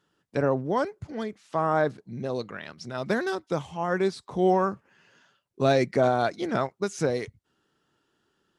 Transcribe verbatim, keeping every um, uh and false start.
that are one point five milligrams. Now, they're not the hardest core. Like, uh, you know, let's say